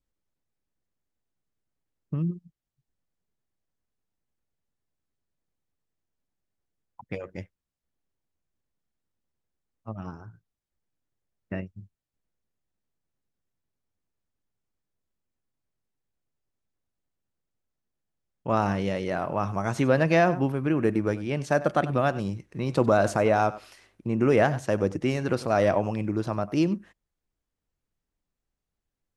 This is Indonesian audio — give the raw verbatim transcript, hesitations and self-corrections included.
Hmm, oke oke. Wah, ya, ya. Wah, ya ya. Wah, makasih banyak ya Bu Febri udah dibagiin. Saya tertarik banget nih. Ini coba saya ini dulu ya, saya budgetin terus saya omongin dulu sama tim.